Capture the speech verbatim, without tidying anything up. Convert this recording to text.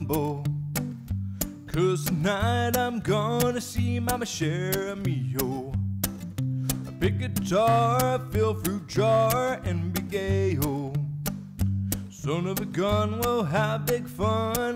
humble, 'cause tonight I'm gonna see Mama share me, oh. A big guitar, fill fruit jar, and be gay, oh. Son of a gun, we'll have big fun.